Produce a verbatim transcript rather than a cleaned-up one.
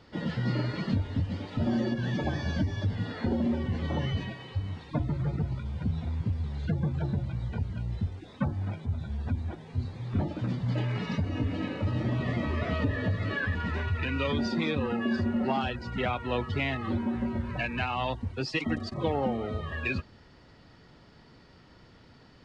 In those hills lies Diablo Canyon, and now the sacred scroll is